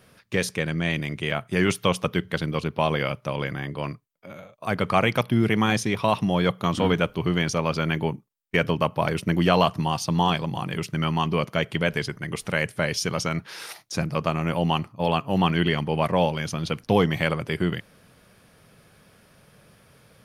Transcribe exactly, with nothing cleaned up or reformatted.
keskeinen meininki. Ja, ja just tosta tykkäsin tosi paljon, että oli niin kuin, äh, aika karikatyyrimäisiä hahmoja, jotka on sovitettu hyvin sellaisen niin kuin tietyllä tapaa just niin kuin jalat maassa maailmaan, ja just nimenomaan tuo, että kaikki veti sitten niin kuin straight facella sen, sen tota, no, niin oman, oman yliampuvan roolinsa, niin se toimi helvetin hyvin.